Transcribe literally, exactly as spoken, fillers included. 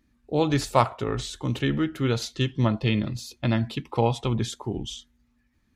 All these factors contribute to the steep maintenance and upkeep cost of the schools.